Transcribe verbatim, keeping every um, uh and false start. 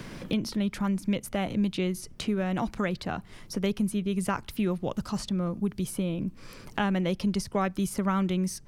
instantly transmits their images to an operator, so they can see the exact view of what the customer would be seeing, um, and they can describe these surroundings